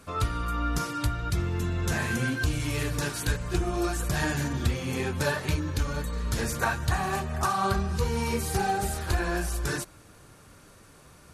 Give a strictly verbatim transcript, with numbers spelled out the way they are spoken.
My enigste troos in lewe en dood is dat ek aan Jesus Christus